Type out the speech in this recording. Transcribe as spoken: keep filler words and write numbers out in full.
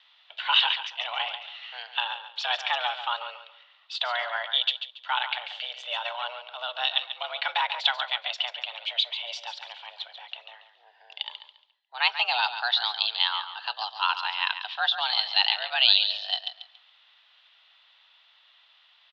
product in a way. Mm. Um, so it's kind of a fun story where each product kind of feeds the other one a little bit. And when we come back and start working on Basecamp again, I'm sure some Hey stuff's going to find its way back in there. Mm-hmm. Yeah. When I think about personal email, a couple of thoughts I have. The first one is that everybody uses it